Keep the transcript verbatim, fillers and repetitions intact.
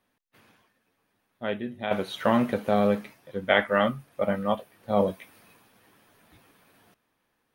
I did have a strong Catholic background, but I'm not a Catholic.